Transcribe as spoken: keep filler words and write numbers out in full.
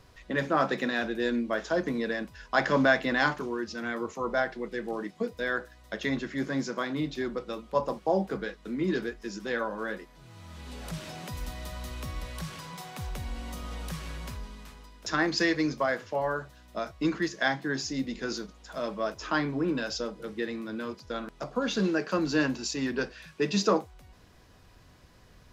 And if not, they can add it in by typing it in. I come back in afterwards and I refer back to what they've already put there. I change a few things if I need to, but the, but the bulk of it, the meat of it is there already. Time savings by far, uh, increased accuracy because of, of uh, timeliness of, of getting the notes done. A person that comes in to see you, they just don't